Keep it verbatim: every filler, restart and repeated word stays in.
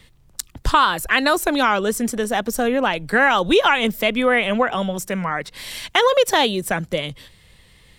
Pause. I know some of y'all are listening to this episode. You're like, girl, we are in February and we're almost in March. And let me tell you something.